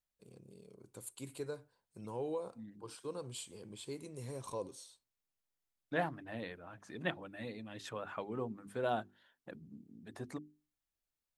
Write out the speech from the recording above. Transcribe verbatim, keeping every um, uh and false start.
يعني تفكير كده ان هو مم. برشلونة مش يعني مش هي دي النهاية خالص. لا يا عم، نهائي بالعكس يا ابني، هو نهائي معلش، هو حولهم من فرقه بتطلع